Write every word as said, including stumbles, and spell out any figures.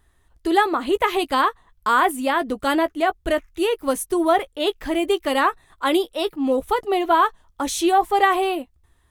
तुला माहीत आहे का आज या दुकानातल्या प्रत्येक वस्तूवर एक खरेदी करा आणि एक मोफत मिळवा अशी ऑफर आहे?